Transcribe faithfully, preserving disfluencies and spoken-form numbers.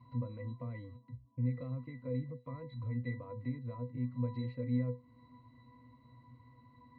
बन नहीं पाई। ने कहा कि करीब पाँच घंटे बाद देर रात एक बजे शरिया